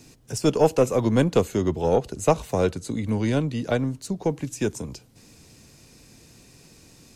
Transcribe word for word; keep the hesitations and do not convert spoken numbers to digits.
Es wird oft als Argument dafür gebraucht, Sachverhalte zu ignorieren, die einem zu kompliziert sind.